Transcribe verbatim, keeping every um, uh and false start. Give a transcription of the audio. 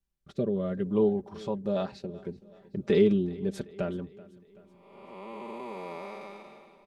اكتر، واجيب له كورسات بقى احسن وكده. انت ايه اللي نفسك تتعلمه؟